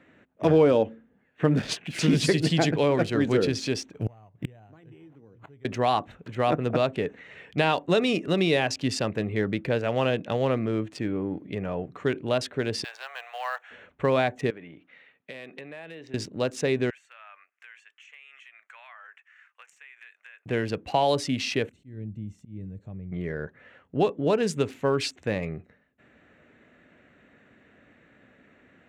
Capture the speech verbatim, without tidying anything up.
of oil from the strategic, from the strategic oil reserve, reserve, which is just wow, yeah, a drop, a drop in the bucket. Now, let me let me ask you something here, because I want to I want to move to you know crit, less criticism and more proactivity, and and that is is let's say there's um, there's a change in guard. Let's say that, that there's a policy shift here in D C in the coming year. What what is the first thing